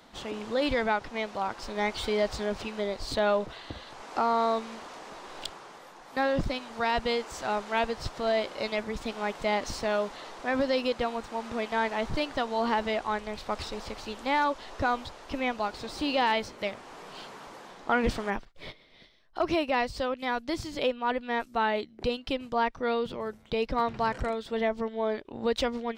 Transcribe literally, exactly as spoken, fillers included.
show you later about command blocks, and actually that's in a few minutes. So, um, another thing, rabbits, um, rabbit's foot, and everything like that. So, whenever they get done with one point nine, I think that we'll have it on Xbox three sixty. Now comes command blocks. So, see you guys there on a different map. Okay, guys, so now this is a modded map by Dakin Black Rose or Dakin Black Rose, whatever one, whichever one